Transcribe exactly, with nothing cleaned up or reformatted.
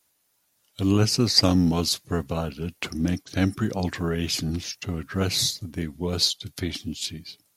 A lesser sum was provided to make temporary alterations to address the worst deficiencies.